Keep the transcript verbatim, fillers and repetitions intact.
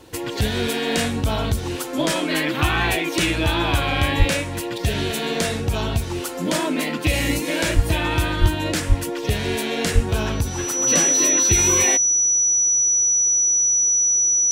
真棒，我们嗨起来！真棒，我们点个赞！真棒，这是新年。